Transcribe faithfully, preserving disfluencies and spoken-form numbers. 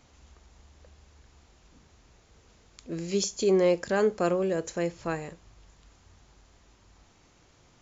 ввести на экран пароль от вай фая